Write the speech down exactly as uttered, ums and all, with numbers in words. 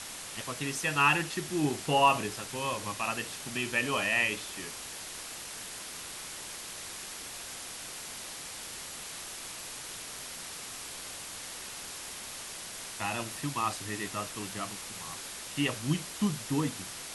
É com aquele cenário, tipo, pobre, sacou? Uma parada, tipo, meio Velho Oeste. Cara, é um filmaço, Rejeitado pelo Diabo, um filmaço. Que é muito doido.